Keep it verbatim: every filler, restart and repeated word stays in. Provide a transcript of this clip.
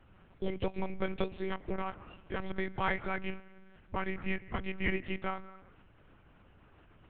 untuk membentuk Singapura yang lebih baik lagi bagi diri kita.